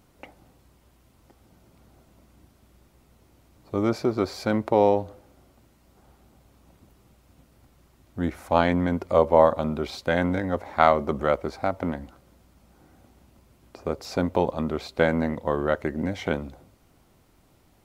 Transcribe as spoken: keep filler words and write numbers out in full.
So this is a simple refinement of our understanding of how the breath is happening. So that simple understanding or recognition